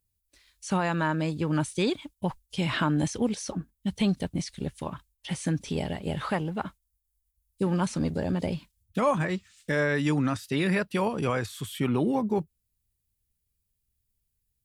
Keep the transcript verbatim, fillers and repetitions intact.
så har jag med mig Jonas Stier och Hannes Olsson. Jag tänkte att ni skulle få presentera er själva. Jonas, om vi börjar med dig. Ja, hej. Eh, Jonas Stier heter jag. Jag är sociolog och